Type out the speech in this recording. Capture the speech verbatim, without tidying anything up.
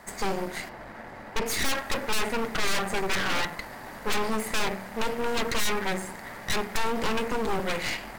exchange. It struck the pleasant chords in the heart when he said, "Make me your canvas and paint anything you wish.